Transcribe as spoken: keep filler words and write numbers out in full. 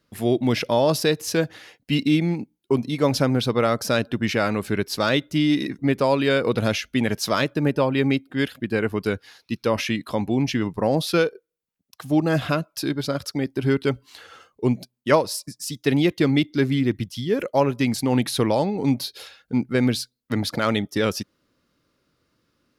wo musst du ansetzen bei ihm. Und eingangs haben wir es aber auch gesagt, du bist auch noch für eine zweite Medaille oder hast bei einer zweiten Medaille mitgewirkt, bei der von der Ditashi Kambunji, die Bronze gewonnen hat, über sechzig Meter Hürde. Und ja, sie trainiert ja mittlerweile bei dir, allerdings noch nicht so lange. Und wenn man es wenn man es genau nimmt, ja, sie